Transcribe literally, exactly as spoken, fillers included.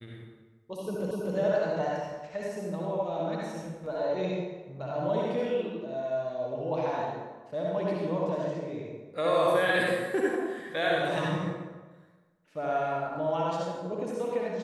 بص انت انت انت هتحس ان هو ماكس بقى ايه، بقى مايكل آه وهو حاله، فاهم؟ مايكل اللي هو بتاع جي تي ايه. اه فعلا. فعلا. فما هو علشان روك ستار كانت